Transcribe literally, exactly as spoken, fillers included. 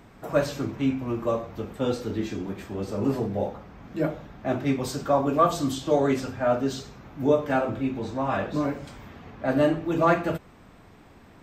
Requests from people who got the first edition, which was a little book. Yeah. And people said, God, we'd love some stories of how this worked out in people's lives. Right. And then we'd like to